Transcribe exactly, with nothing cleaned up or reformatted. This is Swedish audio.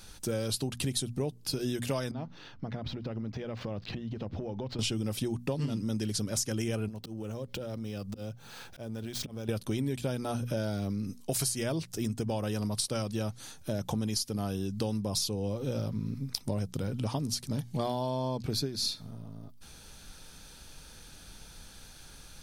ett stort krigsutbrott i Ukraina. Man kan absolut argumentera för att kriget har pågått sedan tjugo fjorton, mm. men, men det liksom eskalerar något oerhört med när Ryssland väljer att gå in i Ukraina eh, officiellt, inte bara genom att stödja eh, kommunisterna i Donbass och eh, vad heter det? Luhansk, nej? Ja, precis. Uh,